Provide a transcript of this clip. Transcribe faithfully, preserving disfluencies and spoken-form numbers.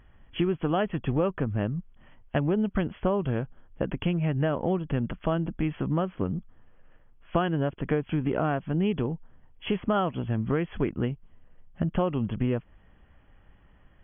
She was delighted to welcome him, and when the prince told her that the king had now ordered him to find a piece of muslin fine enough to go through the eye of a needle, she smiled at him very sweetly, and told him to be a